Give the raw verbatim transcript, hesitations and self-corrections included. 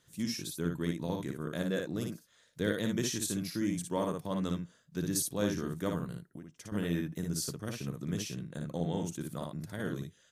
Confucius, their great lawgiver, and at length their ambitious intrigues brought upon them the displeasure of government, which terminated in the suppression of the mission, and almost, if not entirely,